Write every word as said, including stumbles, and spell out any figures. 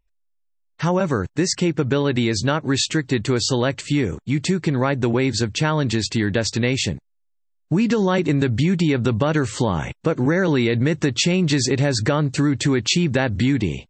However, this capability is not restricted to a select few, you too can ride the waves of challenges to your destination. We delight in the beauty of the butterfly, but rarely admit the changes it has gone through to achieve that beauty.